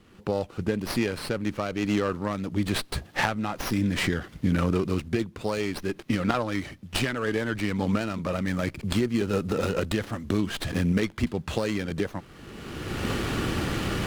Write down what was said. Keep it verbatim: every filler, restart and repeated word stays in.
But then to see a seventy-five, eighty-yard run that we just have not seen this year, you know, th- those big plays that, you know, not only generate energy and momentum, but I mean, like, give you the, the a different boost and make people play in a different